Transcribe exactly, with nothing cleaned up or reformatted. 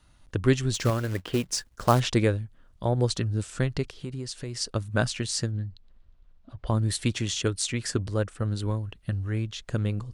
The bridge was drawn and the gates clashed together, almost into the frantic, hideous face of Master Simon, upon whose features showed streaks of blood from his wound and rage commingled.